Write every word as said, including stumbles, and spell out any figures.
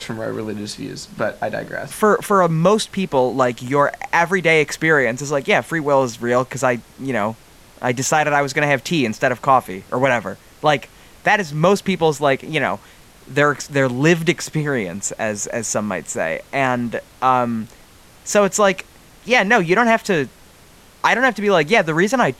from our religious views, but I digress. For for uh, most people, like, your everyday experience is like, yeah, free will is real because I, you know, I decided I was going to have tea instead of coffee or whatever. Like, that is most people's, like, you know, their their lived experience, as as some might say. And um, so it's like, yeah, no, you don't have to, I don't have to be like, yeah, the reason I